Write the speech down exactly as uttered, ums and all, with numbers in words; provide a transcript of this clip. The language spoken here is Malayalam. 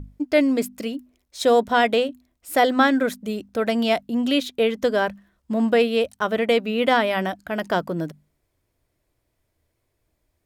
വാഷിംഗ്ടൺ മിസ്ത്രി, ശോഭ ഡെ, സൽമാൻ റുഷ്ദി തുടങ്ങിയ ഇംഗ്ലീഷ് എഴുത്തുകാർ മുംബൈയെ അവരുടെ വീടായാണ് കണക്കാക്കുന്നത്.